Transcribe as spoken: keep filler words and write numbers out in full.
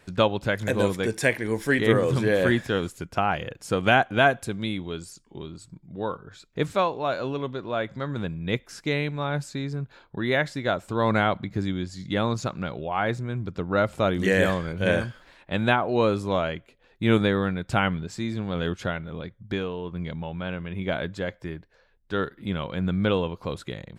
the double technical, and the, the technical free throws, yeah, free throws to tie it. So that that to me was was worse. It felt like a little bit like, remember the Knicks game last season where he actually got thrown out because he was yelling something at Wiseman, but the ref thought he was yeah, yelling at yeah. him, and that was like, you know, they were in a time of the season where they were trying to like build and get momentum, and he got ejected, dirt, you know, in the middle of a close game.